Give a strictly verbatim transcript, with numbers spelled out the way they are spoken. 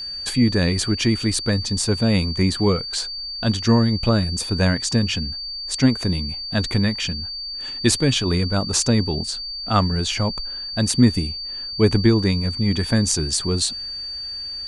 Few days were chiefly spent in surveying these works and drawing plans for their extension, strengthening, and connection, especially about the stables, armourer's shop, and smithy, where the building of new defences was